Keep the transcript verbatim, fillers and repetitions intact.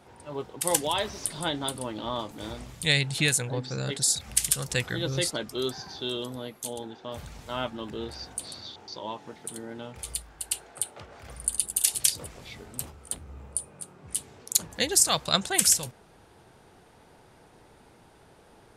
Bro, why is this guy not going up, man? Yeah, he, he doesn't go I for that. Take, just you don't take your boost. He just takes my boost too. Like, holy fuck. Now I have no boost. It's so awkward for me right now. It's so frustrating. I need to stop. I'm playing so